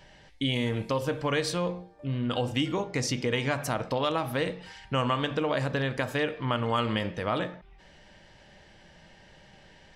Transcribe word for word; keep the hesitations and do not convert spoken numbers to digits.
Y entonces por eso mmm, os digo que si queréis gastar todas las B, normalmente lo vais a tener que hacer manualmente, ¿vale?